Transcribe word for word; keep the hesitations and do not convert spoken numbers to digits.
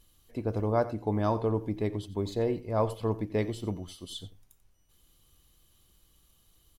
catalogati come Australopithecus boisei e Australopithecus robustus.